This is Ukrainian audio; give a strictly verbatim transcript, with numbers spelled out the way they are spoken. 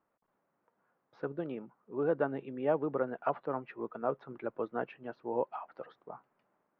Псевдонім – вигадане ім'я, вибране автором чи виконавцем для позначення свого авторства.